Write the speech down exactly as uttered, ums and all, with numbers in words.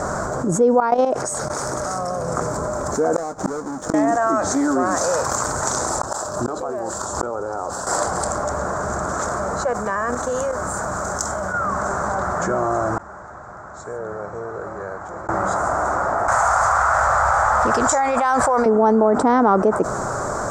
Z Y X. Zadok eleven two Xeris. Nobody wants to spell it out. She had nine kids. John, Sarah, Hilla, yeah, James. You can turn it on for me one more time. I'll get the